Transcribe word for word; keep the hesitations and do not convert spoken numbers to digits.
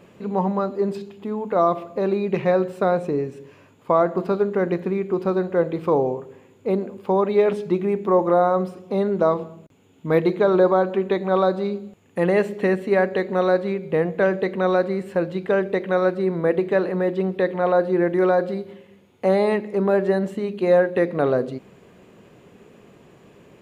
Mohammed Institute of Allied Health Sciences for twenty twenty-three to twenty twenty-four in four years degree programs in the medical laboratory technology, anesthesia technology, dental technology, surgical technology, medical imaging technology, radiology, and emergency care technology.